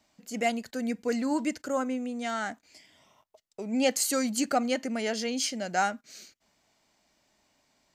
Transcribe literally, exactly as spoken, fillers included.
Тебя никто не полюбит, кроме меня. Нет, все, иди ко мне, ты моя женщина, да.